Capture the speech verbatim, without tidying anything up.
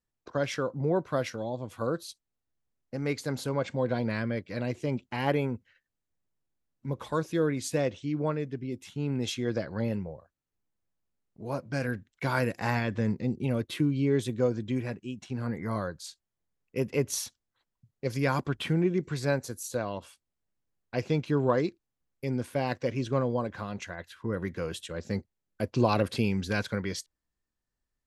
pressure, more pressure off of Hurts, it makes them so much more dynamic. And I think adding McCarthy already said he wanted to be a team this year that ran more. What better guy to add than, and you know, two years ago, the dude had eighteen hundred yards. It, it's, if the opportunity presents itself, I think you're right in the fact that he's going to want a contract, whoever he goes to. I think a lot of teams, that's going to be a